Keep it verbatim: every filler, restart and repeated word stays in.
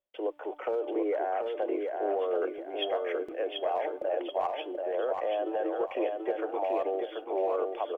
to look concurrently at studies for structure as well, and options there, and then looking at different models for public